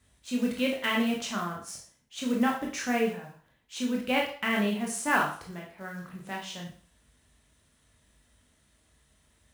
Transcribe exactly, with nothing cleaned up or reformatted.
She would give Annie a chance. She would not betray her. She would get Annie herself to make her own confession.